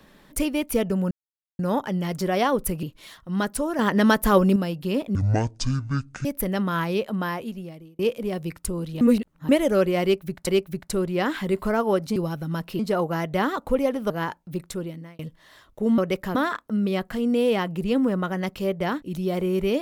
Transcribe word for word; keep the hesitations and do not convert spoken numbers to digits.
teithĩtie andũ mũno na njĩra ya ũtegi. Matũra na mataũni maingĩ nĩmateithĩkĩte na maĩ ma iria rĩrĩ rĩa Victoria. Merero rĩa Lake Victoria rĩkoragwo njĩ wa thamaki nja Uganda kũrĩa rĩthaga Victoria Nile. Kuma ndekama mĩaka-inĩ ya ngiri ĩmwe magana kenda iria rĩrĩ